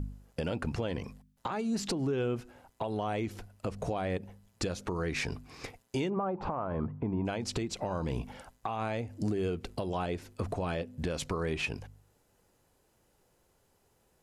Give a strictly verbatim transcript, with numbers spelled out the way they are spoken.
and uncomplaining. I used to live a life of quiet desperation. In my time in the United States Army, I lived a life of quiet desperation.